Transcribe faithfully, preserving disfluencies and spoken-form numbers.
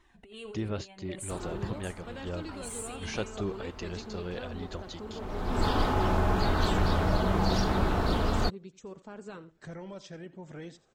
Dévasté lors de la Première Guerre mondiale, le château a été restauré à l'identique. Karomat Sharipov raised